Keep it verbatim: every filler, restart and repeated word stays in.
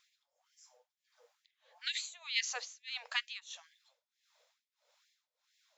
Ну все, я со своим кадешем.